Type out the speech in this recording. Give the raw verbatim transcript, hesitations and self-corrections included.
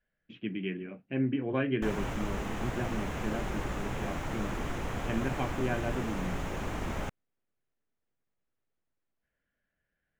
gibi geliyor. Hem bir olay geliyor başına orada. Hiç yapmadık şeyler konuşuyor, yapıyor. Hem de farklı yerlerde bulunuyor.